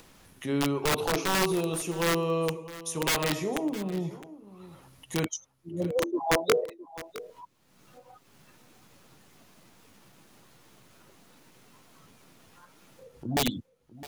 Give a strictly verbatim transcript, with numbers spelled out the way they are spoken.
Que autre chose sur, euh, sur la région ou que tu veux me demander? Oui.